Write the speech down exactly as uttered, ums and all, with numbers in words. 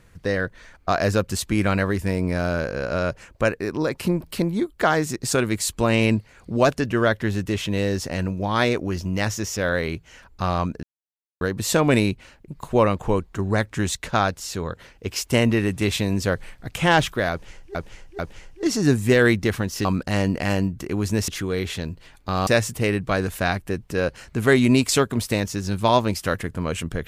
there uh, as up to speed on everything. Uh, uh, but it, can can you guys sort of explain what the director's edition is and why it was necessary? Um, right, but so many quote unquote director's cuts or extended editions are a cash grab. Uh, uh, this is a very different system, and and it was in this situation uh, necessitated by the fact that uh, the very unique circumstances involving Star Trek: The Motion Picture.